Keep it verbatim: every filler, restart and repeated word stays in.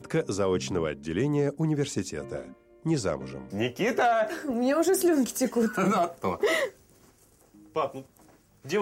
Заочного отделения университета. Не замужем. Никита! Мне уже слюнки текут. Ну, а то. Пап, ну